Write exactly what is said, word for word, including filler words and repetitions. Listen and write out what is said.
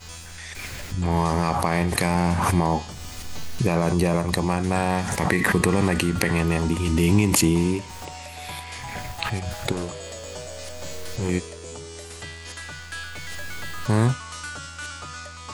mau ngapain kah, mau jalan-jalan kemana. Tapi kebetulan lagi pengen yang dingin-dingin sih. Itu Hah?